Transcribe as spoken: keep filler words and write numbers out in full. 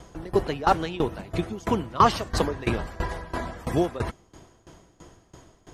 बोलने को तैयार नहीं होता है, क्योंकि उसको ना शब्द समझ नहीं आता। वो